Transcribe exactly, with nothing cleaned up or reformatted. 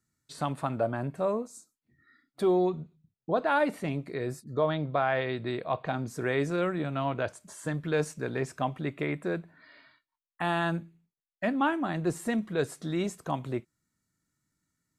some fundamentals to what I think is going by the Occam's razor, you know, that's the simplest, the least complicated. And in my mind, the simplest, least complicated